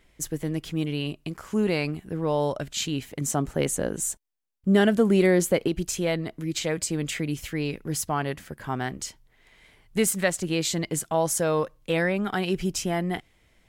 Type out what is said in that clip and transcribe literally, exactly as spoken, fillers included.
within the community, including the role of chief in some places. None of the leaders that A P T N reached out to in Treaty three responded for comment. This investigation is also airing on A P T N.